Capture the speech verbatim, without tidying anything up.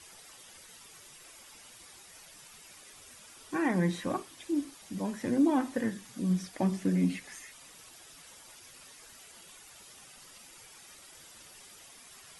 Ah, eu acho ótimo. Bom que você me mostra os pontos turísticos.